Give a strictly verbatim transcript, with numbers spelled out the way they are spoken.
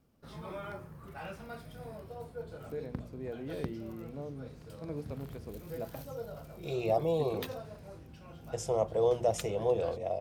hacer en su día a día y no, no me gusta mucho eso de la paz. Y a mí es una pregunta así muy obvia.